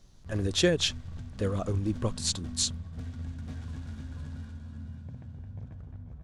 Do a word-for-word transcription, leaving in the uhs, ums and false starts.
and in the church there are only Protestants.